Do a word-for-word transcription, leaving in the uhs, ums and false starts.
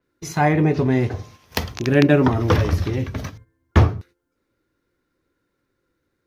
इस साइड में तो मैं ग्राइंडर मारूंगा इसके।